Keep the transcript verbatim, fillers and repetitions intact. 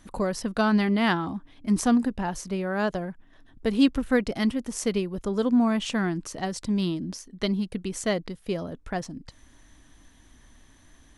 of course, have gone there now, in some capacity or other, but he preferred to enter the city with a little more assurance as to means than he could be said to feel at present.